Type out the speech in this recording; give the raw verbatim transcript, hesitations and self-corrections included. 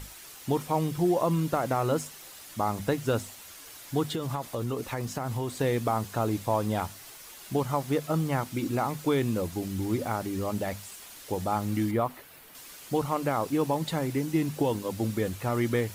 một phòng thu âm tại Dallas, bang Texas, một trường học ở nội thành San Jose, bang California, một học viện âm nhạc bị lãng quên ở vùng núi Adirondacks của bang New York, một hòn đảo yêu bóng chày đến điên cuồng ở vùng biển Caribe,